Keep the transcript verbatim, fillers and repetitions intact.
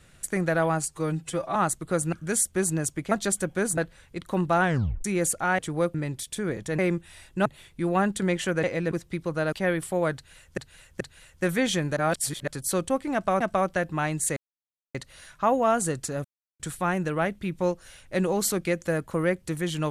thing that I was going to ask, because this business became not just a business, but it combined C S I to work to it, and not you want to make sure that with people that are carry forward that, that the vision that are so talking about about that mindset. How was it uh, to find the right people and also get the correct division of